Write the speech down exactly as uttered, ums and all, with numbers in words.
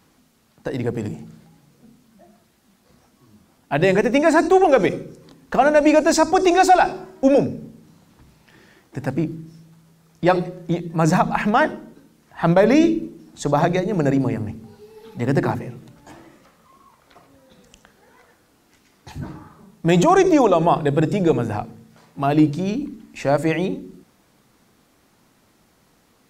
Tak jadi kafir lagi. Ada yang kata tinggal satu pun kafir. Kerana Nabi kata siapa tinggal salat umum. Tetapi yang mazhab Ahmad, Hanbali, sebahagiannya menerima yang ni. Dia kata kafir. Majoriti ulama daripada tiga mazhab, Maliki, Syafi'i